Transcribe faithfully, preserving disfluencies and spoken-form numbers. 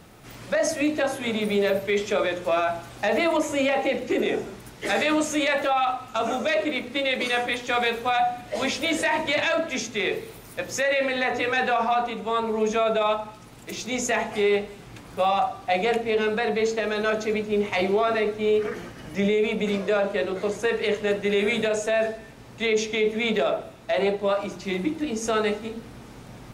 بس وی تصویری بینه پیش چاوت خواه اوه وصیت بتنه اوه وصیت ابو بکری بتنه بینه پیش چاوت خواه وشنی سحکه او تشته بسر ملت مدا هاتید وان روژا دا اشنی سحکه که اگر پیغمبر بشتمنا چه بیتین حیوانه که دلیوی بریندار کن و تصب اخنه دلیوی دا سر پیشکتوی دا اره پا چه بیت تو انسانه که